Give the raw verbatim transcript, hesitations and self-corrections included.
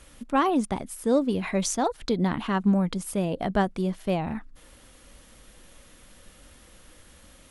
surprised that Sylvia herself did not have more to say about the affair.